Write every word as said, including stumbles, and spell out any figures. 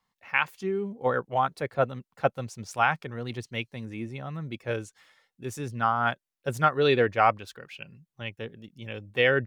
have to or want to cut them cut them some slack and really just make things easy on them because this is not that's not really their job description. Like, they're you know, their